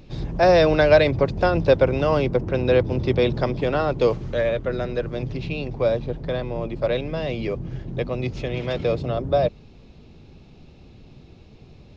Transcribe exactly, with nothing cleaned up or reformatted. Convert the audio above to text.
È una gara importante per noi per prendere punti per il campionato, eh, per l'Under venticinque cercheremo di fare il meglio, le condizioni meteo sono avverse.